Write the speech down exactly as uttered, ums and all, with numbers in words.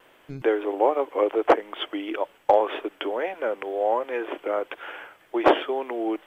Mm. There's a lot of other things we are also doing, and one is that we soon would